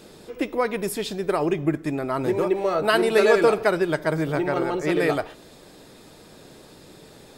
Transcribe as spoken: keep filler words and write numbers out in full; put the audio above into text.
ವೈಯಕ್ತಿಕವಾಗಿ ಡಿಸಿಷನ್ ಇದ್ರೆ ಅವ್ರಿಗೆ ಬಿಡ್ತೀನಿ ನಾನು. ನಾನು ಇಲ್ಲ ಇವತ್ತು ಕರೆದಿಲ್ಲ ಕರೆದಿಲ್ಲ ಇಲ್ಲ ಇಲ್ಲ